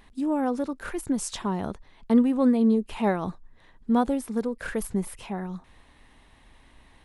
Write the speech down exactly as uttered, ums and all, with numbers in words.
You are a little Christmas child, and we will name you Carol, Mother's little Christmas Carol.